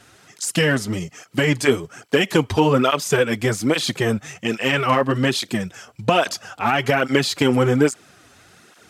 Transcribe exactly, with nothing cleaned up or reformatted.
Scares me. They do. They could pull an upset against Michigan in Ann Arbor, Michigan. But I got Michigan winning this.